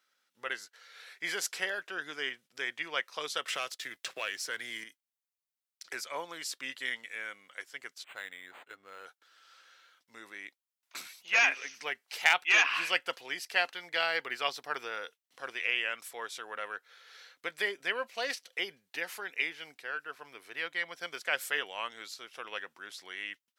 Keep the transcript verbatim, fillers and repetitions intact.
but he's he's this character who they they do like close up shots to twice, and he is only speaking in I think it's Chinese in the movie. Yes, like, like captain. Yeah. He's like the police captain guy, but he's also part of the part of the A N force or whatever. But they, they replaced a different Asian character from the video game with him. This guy Fei Long, who's sort of like a Bruce Lee